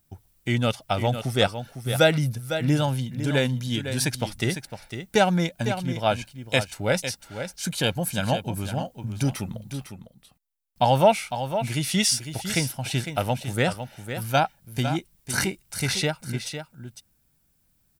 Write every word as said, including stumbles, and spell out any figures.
et une autre à et Vancouver, autre à Vancouver valide, valide les envies les de la N B A de, de s'exporter, s'exporter, permet un permet équilibrage, un équilibrage est-ouest, est-ouest, ce qui répond finalement, qui répond aux, besoins aux besoins de tout le monde. De tout le monde. En revanche, en revanche Griffiths, Griffiths, pour créer une franchise, créer une franchise à, Vancouver, à Vancouver, va payer va très très cher, très cher le titre.